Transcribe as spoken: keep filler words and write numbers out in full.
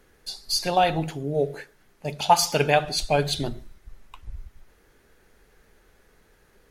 Still able to walk, they clustered about the spokesman.